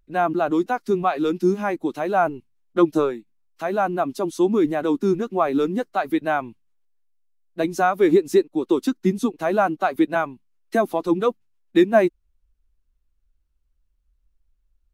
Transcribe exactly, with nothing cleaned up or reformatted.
Nam là đối tác thương mại lớn thứ hai của Thái Lan, đồng thời, Thái Lan nằm trong số mười nhà đầu tư nước ngoài lớn nhất tại Việt Nam. Đánh giá về hiện diện của Tổ chức Tín dụng Thái Lan tại Việt Nam, theo Phó Thống đốc, đến nay,